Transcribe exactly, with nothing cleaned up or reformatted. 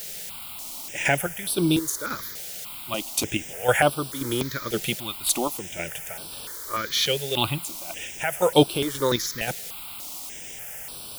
have her do some mean stuff, like to people, or have her be mean to other people at the store from time to time. Uh, show the little hints of that. Have her occasionally snap